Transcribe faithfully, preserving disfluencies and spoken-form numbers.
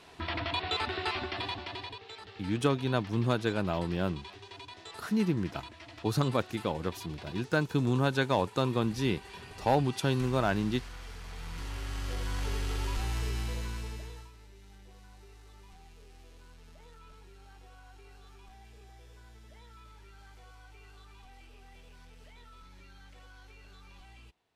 유적이나 문화재가 나오면 큰일입니다. 보상받기가 어렵습니다. 일단 그 문화재가 어떤 건지, 더 묻혀있는 건 아닌지